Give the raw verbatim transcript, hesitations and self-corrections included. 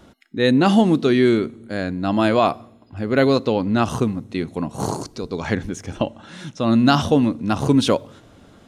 で、ナホムという、えー、名前はヘブライ語だとナフムっていうこのフーって音が入るんですけど、そのナホム、ナフム書、